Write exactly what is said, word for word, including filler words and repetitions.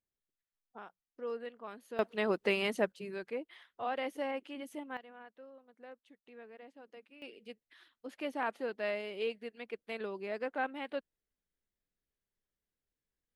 हाँ, pros and cons तो अपने होते ही हैं सब चीज़ों के। और ऐसा है कि जैसे हमारे वहाँ तो मतलब छुट्टी वगैरह ऐसा होता है कि जित उसके हिसाब से होता है, एक दिन में कितने लोग हैं, अगर कम है तो